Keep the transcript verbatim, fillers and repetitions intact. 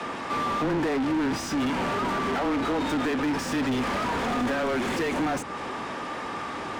One day you will see, I will go to the big city and I will take my